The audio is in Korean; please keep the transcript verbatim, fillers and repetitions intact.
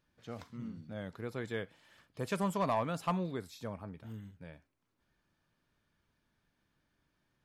그렇죠. 음. 네, 그래서 이제 대체 선수가 나오면 사무국에서 지정을 합니다. 음. 네.